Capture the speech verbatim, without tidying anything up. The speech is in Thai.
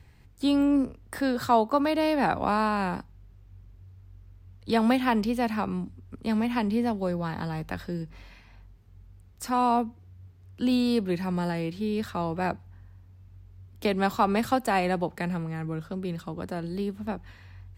ยิ่งคือเขาก็ไม่ได้แบบว่ายังไม่ทันที่จะทำยังไม่ทันที่จะโวยวายอะไรแต่คือชอบรีบหรือทำอะไรที่เขาแบบเก็ทมาความไม่เข้าใจระบบการทำงานบนเครื่องบินเขาก็จะรีบแบบ